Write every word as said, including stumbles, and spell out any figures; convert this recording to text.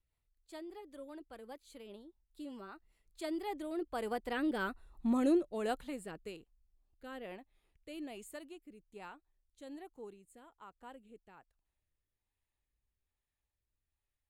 चंद्रद्रोण पर्वतश्रेणी किंवा चंद्रद्रोण पर्वतरांगा म्हणून ओळखले जाते, कारण ते नैसर्गिकरित्या चंद्रकोरीचा आकार घेतात.